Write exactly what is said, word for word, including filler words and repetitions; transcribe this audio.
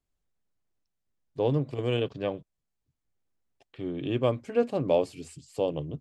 너는 그러면은 그냥 그 일반 플랫한 마우스를 써 너는?